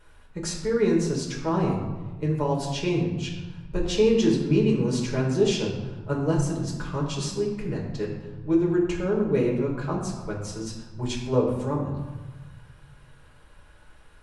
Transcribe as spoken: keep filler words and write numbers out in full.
Experience as trying involves change, but change is meaningless transition unless it is consciously connected with a return wave of consequences which flow from it.